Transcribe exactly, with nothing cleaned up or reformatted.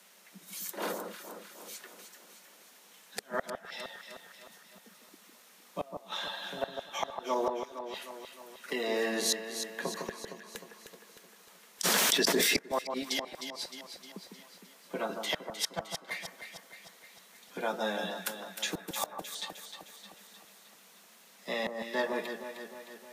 Is just a few more details. Put on the table, put on the tube, and then we